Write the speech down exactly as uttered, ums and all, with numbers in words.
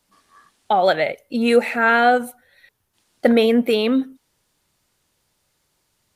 all of it. You have the main theme,